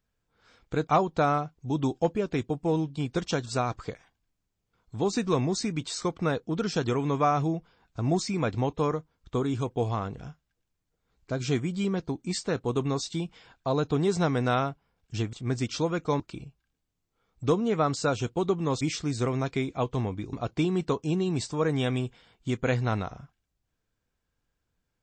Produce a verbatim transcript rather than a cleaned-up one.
Pred autá budú o piatej popoludní trčať v zápche. Vozidlo musí byť schopné udržať rovnováhu a musí mať motor, ktorý ho poháňa. Takže vidíme tu isté podobnosti, ale to neznamená, že medzi človekomky. Domnievam sa, že podobnosť vyšli z rovnakej automobilu a týmito inými stvoreniami je prehnaná.